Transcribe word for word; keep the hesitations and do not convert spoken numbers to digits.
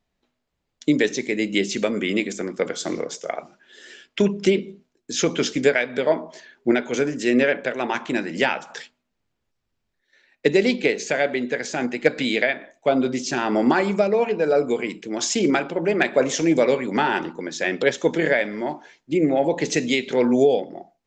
invece che dei dieci bambini che stanno attraversando la strada. Tutti sottoscriverebbero una cosa del genere per la macchina degli altri. Ed è lì che sarebbe interessante capire quando diciamo ma i valori dell'algoritmo, sì, ma il problema è quali sono i valori umani, come sempre, e scopriremmo di nuovo che c'è dietro l'uomo